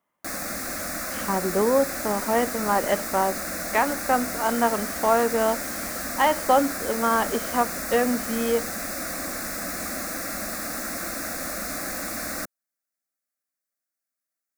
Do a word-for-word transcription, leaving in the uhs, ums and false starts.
Hallo zur heute mal etwas ganz, ganz anderen Folge als sonst immer. Ich habe irgendwie